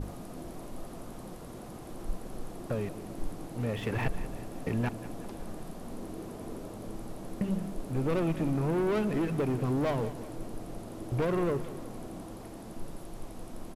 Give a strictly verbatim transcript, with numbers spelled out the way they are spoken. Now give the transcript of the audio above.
طيب ماشي الحق اللعب لدرجة ان هو يقدر يطلعه بره